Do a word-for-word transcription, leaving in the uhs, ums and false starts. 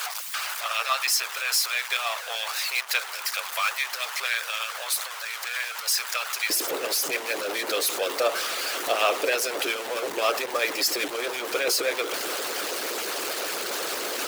Radi se pre svega o internet kampanji, dakle osnovna ideja je da se ta tri snimljena video spota prezentuju mladima i distribuiraju pre svega